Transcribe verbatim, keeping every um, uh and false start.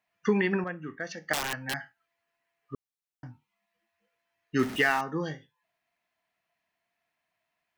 พรุ่งนี้เป็นวันหยุดราชการนะหยุดยาวด้วย